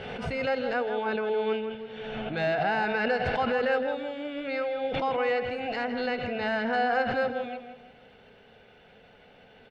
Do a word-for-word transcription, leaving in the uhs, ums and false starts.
أرسل الأولون ما آمنت قبلهم من قرية أهلكناها أفهم